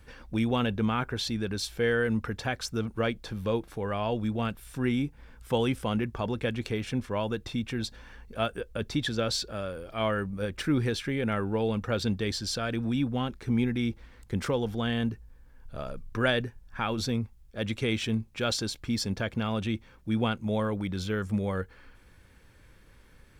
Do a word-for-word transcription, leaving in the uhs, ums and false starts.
We want a democracy that is fair and protects the right to vote for all. We want free, fully funded public education for all that teachers uh, uh, teaches us uh, our uh, true history and our role in present-day society. We want community control of land, uh, bread, housing, education, justice, peace, and technology. We want more. We deserve more.